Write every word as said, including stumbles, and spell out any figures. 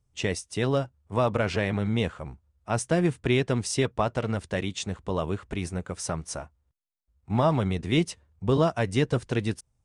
часть тела воображаемым мехом, оставив при этом все паттерны вторичных половых признаков самца. Мама-медведь была одета в традиционную